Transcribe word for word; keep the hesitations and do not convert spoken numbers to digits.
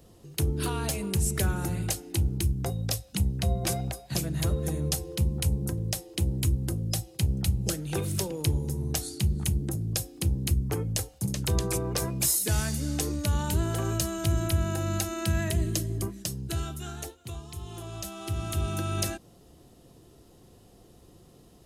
High in the sky, heaven help him when he falls. Dying light, lover boy.